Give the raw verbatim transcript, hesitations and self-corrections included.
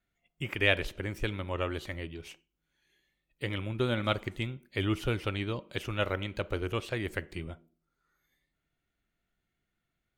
y crear experiencias memorables en ellos. En el mundo del marketing, el uso del sonido es una herramienta poderosa y efectiva.